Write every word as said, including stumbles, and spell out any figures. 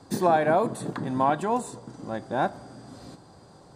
Slide out in modules like that.